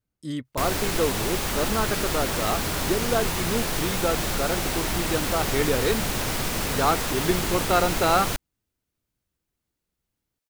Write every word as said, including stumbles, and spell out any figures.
ಈ ಪಾರ್ಟಿದವ್ರು ಕರ್ನಾಟಕದಾಗ ಎಲ್ಲಾರ್ಗಿನೂ ಫ್ರೀದಾಗ್ ಕರೆಂಟ್ ಕೊಡ್ತೀವಿ ಅಂತ ಹೇಳ್ಯಾರೇನ್? ಯಾಕ್ ಎಲ್ಲಿಂದ್ ಕೊಡ್ತಾರಂತ?